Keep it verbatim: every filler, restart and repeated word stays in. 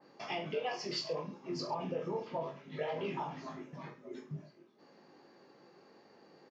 Antenna system is on the roof of Brady home.